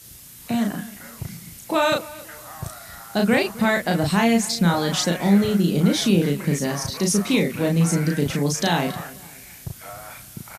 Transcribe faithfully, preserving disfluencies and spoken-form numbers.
Anna. Quote, "A great part of the highest knowledge that only the initiated possessed disappeared when these individuals died.